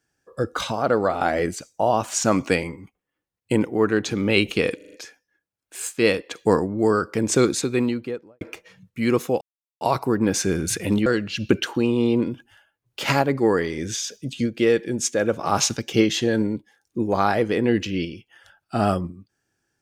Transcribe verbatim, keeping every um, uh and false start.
or cauterize off something in order to make it fit or work. And so so then you get like beautiful awkwardnesses, and you merge between categories. You get, instead of ossification, live energy. Um,